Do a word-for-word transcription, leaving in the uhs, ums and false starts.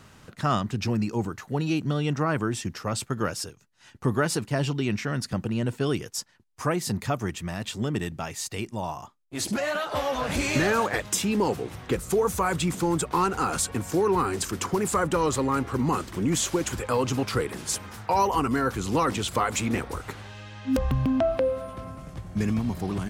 dot com to join the over twenty-eight million drivers who trust Progressive. Progressive Casualty Insurance Company and Affiliates. Price and coverage match limited by state law. It's better over here. Now at T-Mobile, get four five G phones on us and four lines for twenty-five dollars a line per month when you switch with eligible trade-ins. All on America's largest five G network. Minimum of four lines